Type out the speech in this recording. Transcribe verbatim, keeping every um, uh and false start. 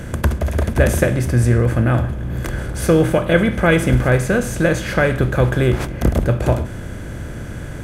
Let's set this to zero for now. So for every price in prices, let's try to calculate the pot.